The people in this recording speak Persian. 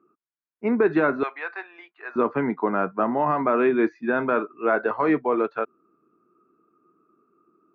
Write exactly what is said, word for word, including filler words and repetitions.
این به جذابیت لیگ اضافه می‌کند و ما هم برای رسیدن به رده‌های بالاتر